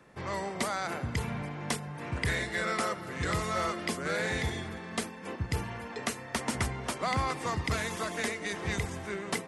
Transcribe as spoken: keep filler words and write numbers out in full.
Know why I can't get enough of your love, babe. Lord, some things I can't get used to.